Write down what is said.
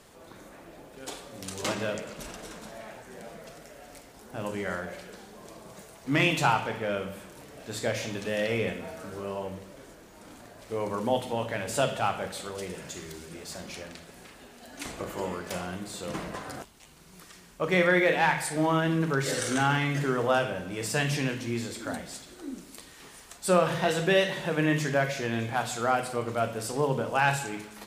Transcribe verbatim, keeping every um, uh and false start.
Wind up. That'll be our main topic of discussion today, and we'll go over multiple kind of subtopics related to the Ascension before we're done. So, okay, very good. Acts one, verses nine through eleven, the Ascension of Jesus Christ. So, as a bit of an introduction, and Pastor Rod spoke about this a little bit last week,